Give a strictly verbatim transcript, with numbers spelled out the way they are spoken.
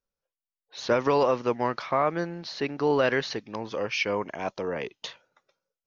Several of the more common single-letter signals are shown at the right.